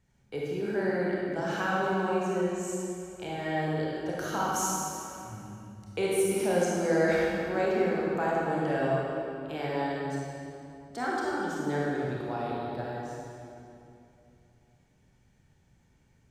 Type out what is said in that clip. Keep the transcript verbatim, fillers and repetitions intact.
If you heard the howling noises and the cops, it's because we're right here by the window, and downtown is never going to be quiet, you guys.